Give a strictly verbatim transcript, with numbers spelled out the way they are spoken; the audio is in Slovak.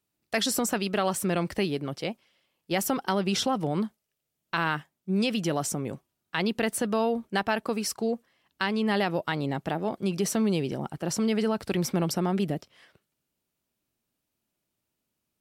Takže som sa vybrala smerom k tej jednote. Ja som ale vyšla von a nevidela som ju. Ani pred sebou, na parkovisku, ani naľavo, ani napravo. Nikde som ju nevidela. A teraz som nevedela, ktorým smerom sa mám vydať.